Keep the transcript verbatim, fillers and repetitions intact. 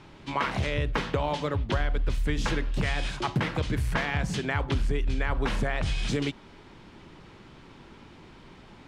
My head, the dog or the rabbit, the fish or the cat. I pick up it fast and that was it and that was that. Jimmy